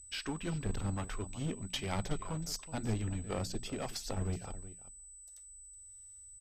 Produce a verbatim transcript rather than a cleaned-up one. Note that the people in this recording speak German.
Studium der Dramaturgie und Theaterkunst an der University of Surrey ab.